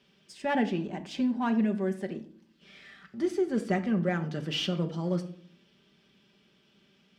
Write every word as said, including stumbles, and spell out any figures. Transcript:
strategy at Tsinghua University. This is the second round of a shuttle policy